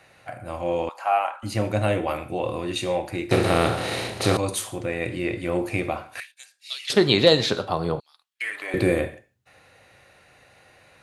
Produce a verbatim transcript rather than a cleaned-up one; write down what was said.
然后他以前我跟他也玩过，我就希望我可以跟他最后处的也也也 OK 吧。是你认识的朋友吗？对对对。